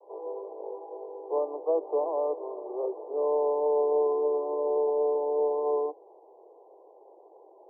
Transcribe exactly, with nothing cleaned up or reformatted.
وانقطع الرجاء.